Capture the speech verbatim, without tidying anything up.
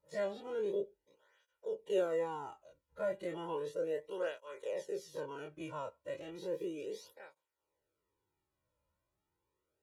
Se on semmoinen niinku kukkia ja kaikkea mahdollista, niin että tulee oikeasti semmoinen piha tekemisen fiilis.